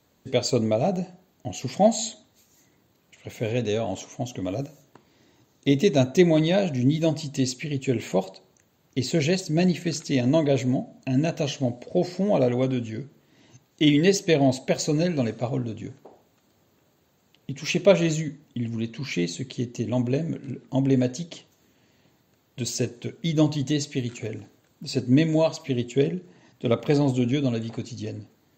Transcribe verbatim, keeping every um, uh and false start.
Les personnes malades, en souffrance, je préférerais d'ailleurs en souffrance que malade, était un témoignage d'une identité spirituelle forte, et ce geste manifestait un engagement, un attachement profond à la loi de Dieu, et une espérance personnelle dans les paroles de Dieu. Il ne touchait pas Jésus, il voulait toucher ce qui était l'emblème emblématique de cette identité spirituelle, de cette mémoire spirituelle, de la présence de Dieu dans la vie quotidienne.